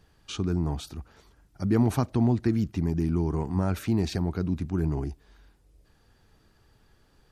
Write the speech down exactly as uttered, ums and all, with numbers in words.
del nostro. Abbiamo fatto molte vittime dei loro, ma al fine siamo caduti pure noi.